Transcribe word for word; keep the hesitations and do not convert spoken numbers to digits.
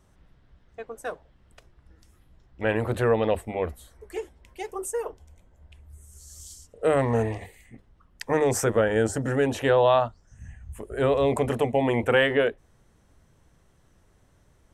O que aconteceu? Mano, eu encontrei o Romanov morto. O quê? O que aconteceu? Ah, mano, eu não sei bem, eu simplesmente cheguei lá, ele contratou-me para uma entrega